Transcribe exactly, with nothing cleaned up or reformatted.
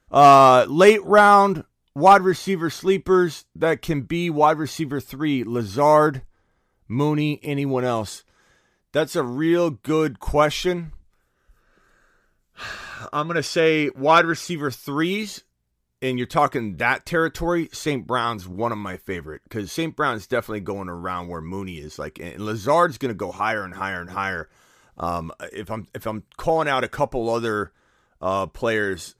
Uh, late round wide receiver sleepers that can be wide receiver three, Lazard, Mooney, anyone else? That's a real good question. I'm going to say wide receiver threes, and you're talking that territory. Saint Brown's one of my favorite, because Saint Brown's definitely going around where Mooney is. Like, and Lazard's going to go higher and higher and higher. Um, if I'm if I'm calling out a couple other uh, players,